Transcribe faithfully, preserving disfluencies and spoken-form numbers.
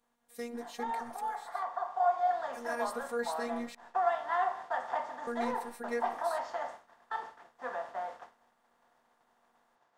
thing that should come first. And that is the first thing you should right now, let's head to the need for forgiveness. Delicious and terrific.